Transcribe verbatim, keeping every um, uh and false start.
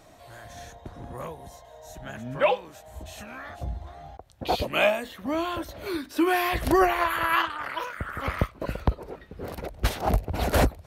Smash Bros. Smash Bros. Nope. Smash. Smash Bros. Smash Bros.